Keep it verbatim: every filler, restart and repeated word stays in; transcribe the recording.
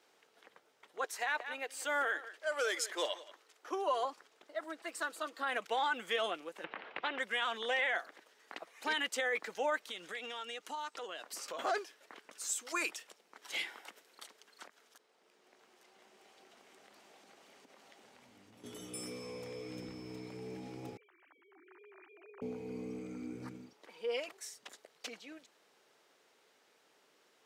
What's happening at CERN? Everything's cool. Cool? Everyone thinks I'm some kind of Bond villain with an underground lair. A planetary Kevorkian bringing on the apocalypse. Bond? Sweet. Damn. Higgs, did you...